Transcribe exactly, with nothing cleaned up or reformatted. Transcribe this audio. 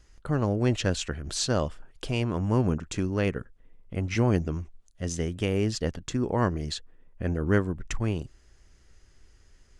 Colonel Winchester himself came a moment or two later, and joined them as they gazed at the two armies and the river between.